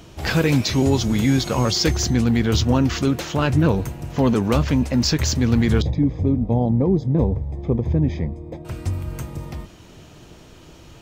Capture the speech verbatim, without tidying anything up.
Cutting tools we used are six millimeter one flute flat mill for the roughing and six millimeter two flute ball nose mill for the finishing.